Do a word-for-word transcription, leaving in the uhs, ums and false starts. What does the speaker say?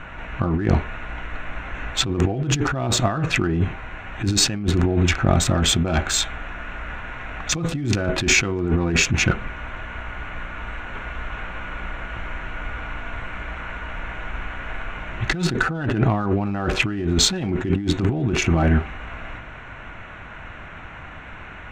are real. So the voltage across R three is the same as the voltage across R sub x. So let's use that to show the relationship. Because the current in R one and R three is the same, we could use the voltage divider.